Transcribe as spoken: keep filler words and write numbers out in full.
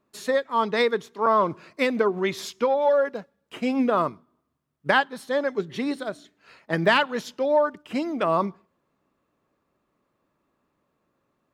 sit on David's throne in the restored kingdom. That descendant was Jesus. And that restored kingdom